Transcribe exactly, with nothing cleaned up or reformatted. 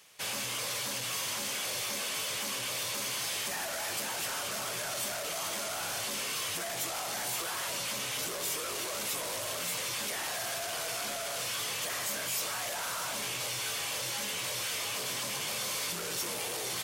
That's the